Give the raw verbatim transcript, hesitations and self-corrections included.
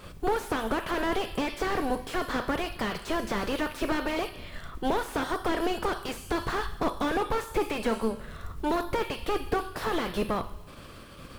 ମୁଁ ସଂଗଠନରେ ଏଚଆର୍ ମୁଖ୍ୟ ଭାବରେ କାର୍ଯ୍ୟ ଜାରି ରଖିବା ବେଳେ ମୋ ସହକର୍ମୀଙ୍କ ଇସ୍ତଫା ଓ ଅନୁପସ୍ଥିତି ଯୋଗୁଁ ମୋତେ ଟିକେ ଦୁଃଖ ଲାଗିବ।